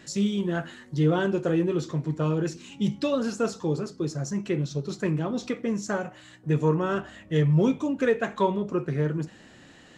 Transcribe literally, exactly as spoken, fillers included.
cocina, llevando, trayendo los computadores, y todas estas cosas pues hacen que nosotros tengamos que pensar de forma eh, muy concreta cómo proteger nuestra